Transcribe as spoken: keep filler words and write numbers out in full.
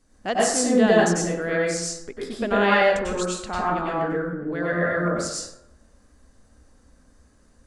That's soon done, said Grace, but keep an eye out towards the top yonder and wear arrows.